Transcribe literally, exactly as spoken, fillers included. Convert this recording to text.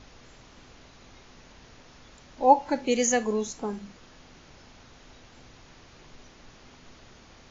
окко перезагрузка